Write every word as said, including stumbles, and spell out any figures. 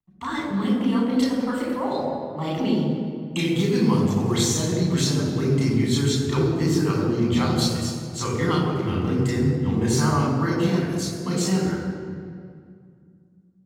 but might be open to the perfect role, like me. In a given month, over seventy percent of LinkedIn users don't visit other leading job sites. So if you're not looking on LinkedIn, you'll miss out on great candidates like Sandra.